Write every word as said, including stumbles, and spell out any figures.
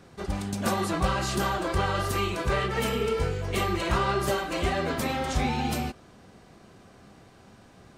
Knows a marshmallow claws being friendly in the arms of the evergreen tree.